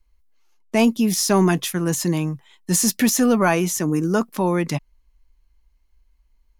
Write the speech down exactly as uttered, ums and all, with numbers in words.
Thank you so much for listening. This is Priscilla Rice, and we look forward to